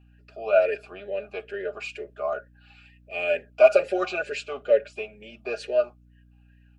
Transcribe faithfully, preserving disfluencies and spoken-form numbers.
pull out a three one victory over Stuttgart. And that's unfortunate for Stuttgart because they need this one.